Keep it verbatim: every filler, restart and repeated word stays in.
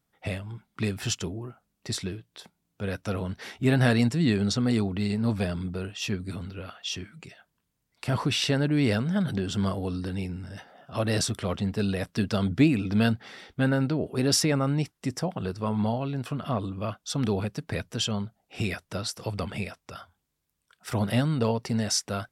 Hem blev för stor till slut, berättar hon i den här intervjun som är gjord i november tjugohundratjugo. Kanske känner du igen henne, du som har åldern inne. Ja, det är såklart inte lätt utan bild, men, men ändå. I det sena nittiotalet var Malin från Alva, som då hette Pettersson, hetast av de heta. Från en dag till nästa